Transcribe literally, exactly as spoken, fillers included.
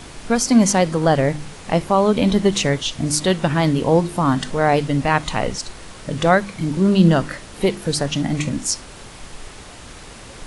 Thrusting aside the letter, I followed into the church and stood behind the old font where I had been baptized, a dark and gloomy nook fit for such an entrance.